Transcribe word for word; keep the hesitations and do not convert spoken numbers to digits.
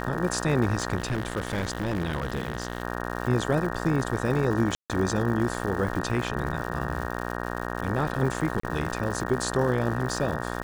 Notwithstanding his contempt for fast men nowadays, he is rather pleased with any allusion to his own youthful reputation in that line, and not unfrequently tells a good story on himself,